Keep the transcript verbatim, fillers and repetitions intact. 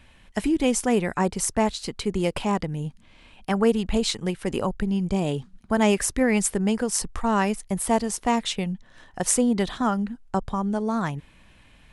A few days later I dispatched it to the academy and waited patiently for the opening day, when I experienced the mingled surprise and satisfaction of seeing it hung upon the line.